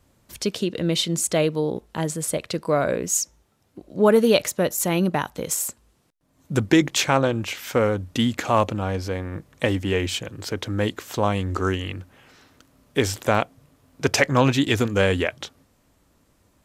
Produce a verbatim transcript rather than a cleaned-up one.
to keep emissions stable as the sector grows. What are the experts saying about this? The big challenge for decarbonising aviation, so to make flying green, is that the technology isn't there yet.